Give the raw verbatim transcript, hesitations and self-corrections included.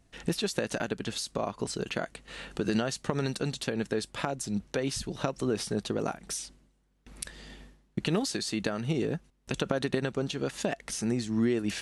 It's just there to add a bit of sparkle to the track, but the nice prominent undertone of those pads and bass will help the listener to relax. We can also see down here that I've added in a bunch of effects, and these really